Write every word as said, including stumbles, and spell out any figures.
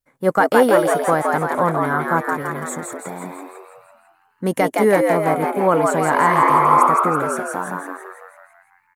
joka ei olisi koettanut onneaan Katriinan suhteen. Mikä työtoveri, puoliso ja äiti niistä tulisikaan.